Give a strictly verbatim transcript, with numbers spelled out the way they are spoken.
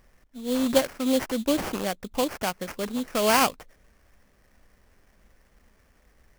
What will you get from Mister Bushy at the post office? What did he throw out?